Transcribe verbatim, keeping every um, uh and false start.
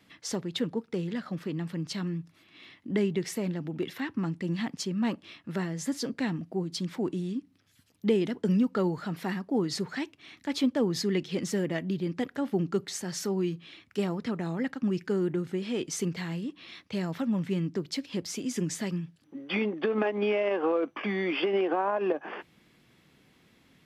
so với chuẩn quốc tế là không phẩy năm phần trăm. Đây được xem là một biện pháp mang tính hạn chế mạnh và rất dũng cảm của chính phủ Ý. Để đáp ứng nhu cầu khám phá của du khách, các chuyến tàu du lịch hiện giờ đã đi đến tận các vùng cực xa xôi, kéo theo đó là các nguy cơ đối với hệ sinh thái, theo phát ngôn viên tổ chức Hiệp sĩ Rừng Xanh.